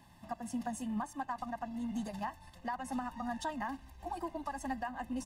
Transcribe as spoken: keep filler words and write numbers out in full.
Kapansin-pansing mas matapang na paninindigan niya laban sa mga hakbangan China kung ikukumpara sa nagdaang administrasyon.